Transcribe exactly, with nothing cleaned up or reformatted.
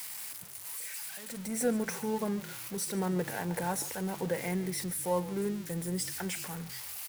Alte Dieselmotoren musste man mit einem Gasbrenner oder Ähnlichem vorglühen, wenn sie nicht ansprachen.